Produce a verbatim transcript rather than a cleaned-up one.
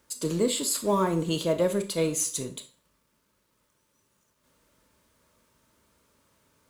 delicious wine he had ever tasted.